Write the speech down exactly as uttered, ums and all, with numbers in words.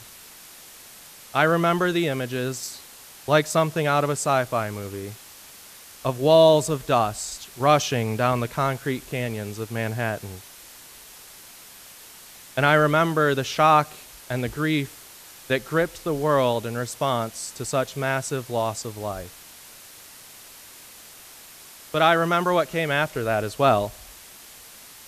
I remember the images, like something out of a sci-fi movie, of walls of dust rushing down the concrete canyons of Manhattan. And I remember the shock and the grief that gripped the world in response to such massive loss of life. But I remember what came after that as well.